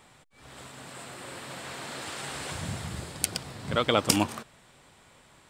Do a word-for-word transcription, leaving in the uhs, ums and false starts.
Creo que la tomó.